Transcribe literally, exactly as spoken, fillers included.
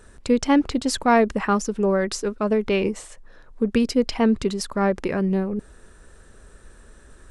To attempt to describe the House of Lords of other days would be to attempt to describe the unknown.